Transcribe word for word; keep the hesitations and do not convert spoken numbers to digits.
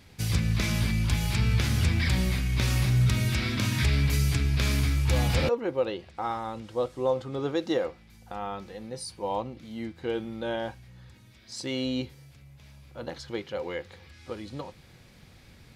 Hello everybody and welcome along to another video, and in this one you can uh, see an excavator at work, but he's not